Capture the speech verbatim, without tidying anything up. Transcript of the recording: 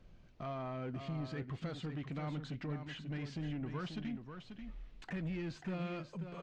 Uh, he's a professor of economics at George Mason University, and he is the